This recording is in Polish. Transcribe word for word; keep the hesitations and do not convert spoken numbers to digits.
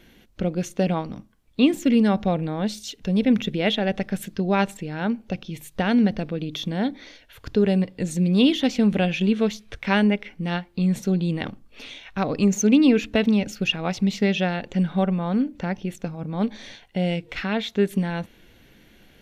progesteronu. Insulinooporność to nie wiem, czy wiesz, ale taka sytuacja, taki stan metaboliczny, w którym zmniejsza się wrażliwość tkanek na insulinę. A o insulinie już pewnie słyszałaś. Myślę, że ten hormon, tak, jest to hormon, yy, każdy z nas